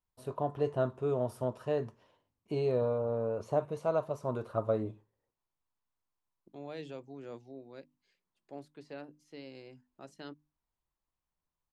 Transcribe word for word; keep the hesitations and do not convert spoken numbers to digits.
se complète un peu, on s'entraide et euh, c'est un peu ça la façon de travailler. Ouais, j'avoue, j'avoue, ouais. Je pense que c'est a- c'est assez